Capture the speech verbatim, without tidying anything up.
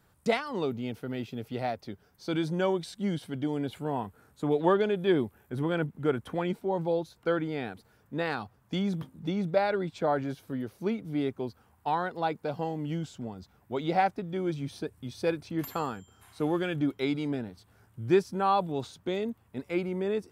download the information if you had to. So there's no excuse for doing this wrong. So what we're gonna do is we're gonna go to twenty-four volts, thirty amps. Now, these, these battery chargers for your fleet vehicles aren't like the home use ones. What you have to do is you set, you set it to your time. So we're gonna do eighty minutes. This knob will spin in eighty minutes